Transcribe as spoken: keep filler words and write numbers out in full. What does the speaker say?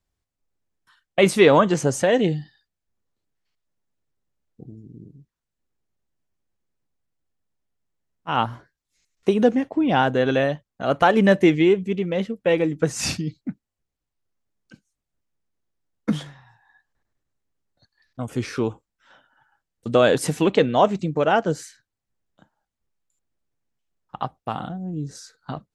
Aí você vê onde essa série? Hum. Ah, tem da minha cunhada, ela é. Ela tá ali na T V, vira e mexe, eu pego ali pra assistir. Não, fechou. Vou dar uma- Você falou que é nove temporadas? Rapaz,